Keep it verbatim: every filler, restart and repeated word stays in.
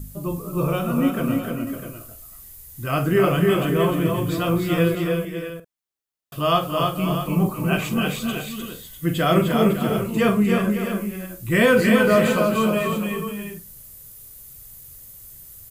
दोहराना नहीं करना। दादरी और अन्य जगहों में हिंसा हुई है, प्रमुख नेशनलिस्ट विचारकों की हत्या हुई है, गैर जिम्मेदार शब्दों ने